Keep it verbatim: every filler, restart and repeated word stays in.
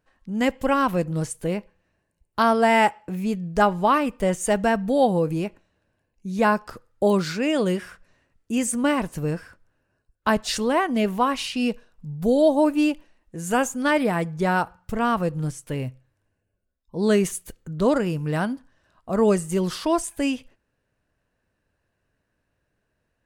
неправедності, але віддавайте себе Богові, як ожилих із мертвих, а члени ваші Богові за знаряддя праведності. Лист до Римлян, розділ шостий,